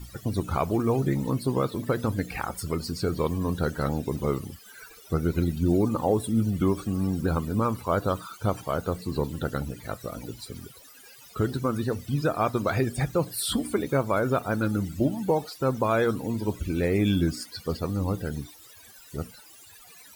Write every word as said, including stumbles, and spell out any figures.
sagt man so, Carbo-Loading und sowas und vielleicht noch eine Kerze, weil es ist ja Sonnenuntergang und weil, weil wir Religion ausüben dürfen. Wir haben immer am Freitag, Karfreitag zu Sonnenuntergang eine Kerze angezündet. Könnte man sich auf diese Art und Weise, jetzt hat doch zufälligerweise einer eine Boombox dabei und unsere Playlist. Was haben wir heute eigentlich?